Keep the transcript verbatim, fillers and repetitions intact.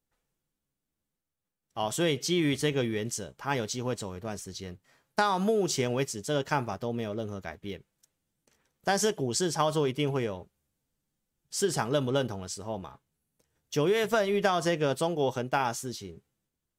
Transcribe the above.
哦，所以基于这个原则，它有机会走一段时间。到目前为止，这个看法都没有任何改变。但是股市操作一定会有市场认不认同的时候嘛。九月份遇到这个中国恒大的事情，